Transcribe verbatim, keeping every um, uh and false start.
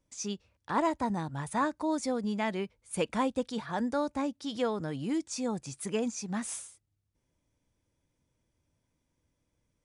し、新たなマザー工場になる世界的半導体企業の誘致を実現します。